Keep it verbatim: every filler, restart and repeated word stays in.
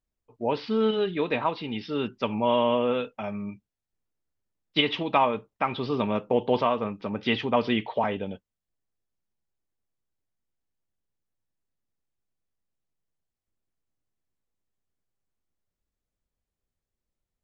我是有点好奇你是怎么嗯接触到，当初是怎么多多少怎怎么接触到这一块的呢？